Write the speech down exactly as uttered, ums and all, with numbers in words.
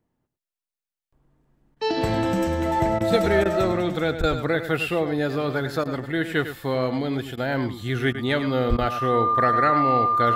Всем привет, доброе утро, это Breakfast Show, меня зовут Александр Плющев. Мы начинаем ежедневную нашу программу.